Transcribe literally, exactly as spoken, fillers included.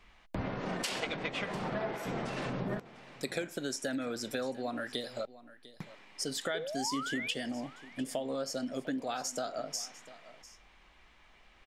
Take a picture. The code for this demo is available on our GitHub. Subscribe to this YouTube channel and follow us on open glass dot U S.